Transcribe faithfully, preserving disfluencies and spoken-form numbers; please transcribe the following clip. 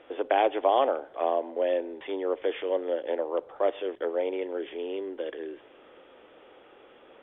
It's a badge of honor um, when a senior official in, the, in a repressive Iranian regime that is